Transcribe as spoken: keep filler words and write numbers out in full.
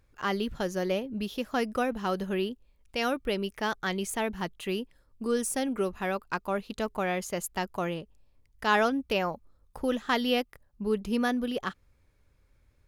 আলী ফজলে বিশেষজ্ঞৰ ভাও ধৰি তেওঁৰ প্ৰেমিকা আনিছাৰ ভাতৃ গুলছন গ্ৰোভাৰক আকৰ্ষিত কৰাৰ চেষ্টা কৰে কাৰণ তেওঁ খুলশালিয়েক বুদ্ধিমান বুলি আশা কৰে।